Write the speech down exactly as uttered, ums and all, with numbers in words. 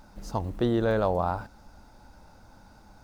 สองปีเลยเหรอวะ